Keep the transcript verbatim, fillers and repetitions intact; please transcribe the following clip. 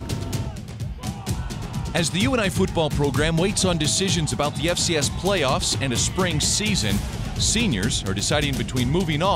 As the U N I football program waits on decisions about the F C S playoffs and a spring season, seniors are deciding between moving on